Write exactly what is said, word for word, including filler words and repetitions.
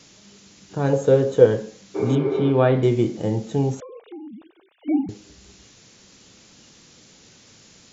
Tan Ser Cher, Lim Chee Wai David and Chng